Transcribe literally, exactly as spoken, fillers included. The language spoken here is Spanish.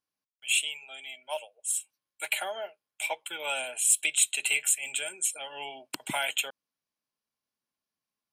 machine learning models. The current popular speech-to-text engines are all proprietary.